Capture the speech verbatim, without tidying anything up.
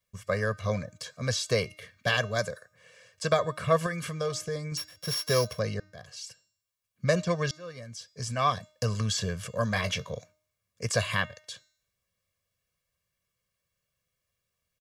by your opponent, a mistake, bad weather. It's about recovering from those things to still play your best. Mental resilience is not elusive or magical. It's a habit.